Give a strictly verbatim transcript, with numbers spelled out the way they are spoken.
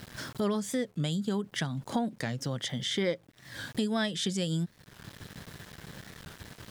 俄罗斯没有掌控该座城市。另外，世界银